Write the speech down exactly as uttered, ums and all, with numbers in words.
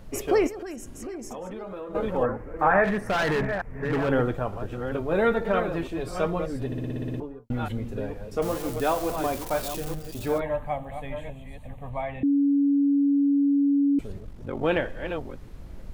Please, please, please. I want to do it on my own report. I have decided the winner of the competition. The winner of the competition is someone who didn't abuse me today. Someone who dealt with my questions, joined our conversation, and provided. The winner. I know what.